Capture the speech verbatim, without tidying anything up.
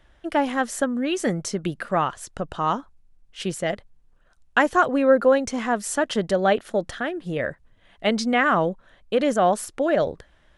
I think I have some reason to be cross, Papa, she said. I thought we were going to have such a delightful time here, and now it is all spoiled.